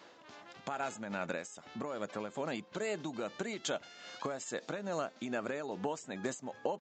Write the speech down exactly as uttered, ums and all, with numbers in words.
Pa razmena adresa, brojeva telefona i preduga priča koja se prenela i na vrelo Bosne, gde smo